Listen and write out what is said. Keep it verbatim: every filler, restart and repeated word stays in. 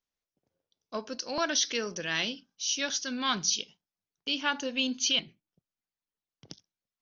Op it oare skilderij sjochst in mantsje, dy hat de wyn tsjin.